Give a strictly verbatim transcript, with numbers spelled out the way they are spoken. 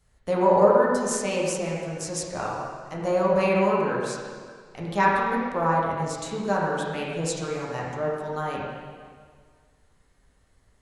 They were ordered to save San Francisco, and they obeyed orders, and Captain McBride and his two gunners made history on that dreadful night.